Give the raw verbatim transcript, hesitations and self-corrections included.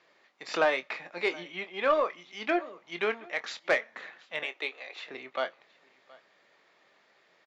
It's like, okay, you you know you don't you don't expect anything actually, but